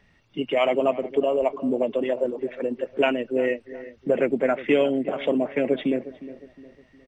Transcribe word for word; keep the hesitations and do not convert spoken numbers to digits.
y que ahora con la apertura de las convocatorias de los diferentes planes de, de recuperación, transformación, resiliencia,